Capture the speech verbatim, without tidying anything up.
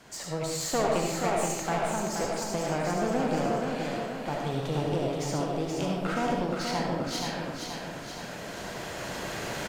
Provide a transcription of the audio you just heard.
So we're so impressed by concepts they heard on the radio, but they gave in to solve this incredible challenge.